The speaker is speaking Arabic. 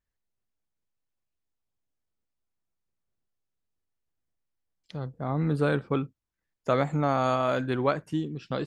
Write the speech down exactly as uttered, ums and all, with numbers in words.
طب يا عم زي الفل. طب احنا دلوقتي مش ناقص